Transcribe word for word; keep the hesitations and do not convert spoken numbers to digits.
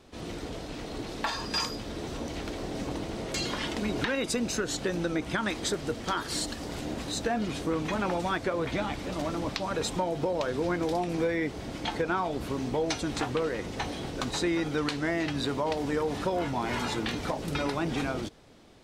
My great interest in the mechanics of the past stems from when I was like our Jack, you know, when I was quite a small boy, going along the canal from Bolton to Bury and seeing the remains of all the old coal mines and cotton mill engine houses.